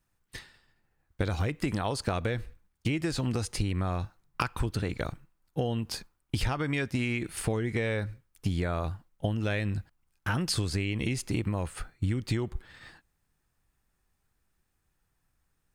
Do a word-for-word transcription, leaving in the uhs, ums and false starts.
Bei der heutigen Ausgabe geht es um das Thema Akkuträger. Und ich habe mir die Folge, die ja online anzusehen ist, eben auf YouTube,